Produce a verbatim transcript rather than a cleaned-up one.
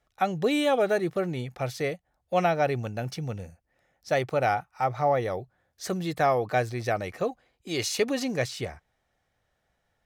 आं बै आबादारिफोरनि फारसे अनागारि मोन्दांथि मोनो, जायफोरा आबहावायाव सोमजिथाव गाज्रि जानायखौ एसेबो जिंगा सिया।